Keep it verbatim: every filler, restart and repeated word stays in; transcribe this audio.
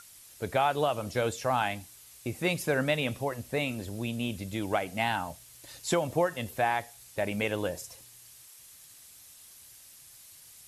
But God love him, Joe's trying. He thinks there are many important things we need to do right now. So important, in fact, that he made a list.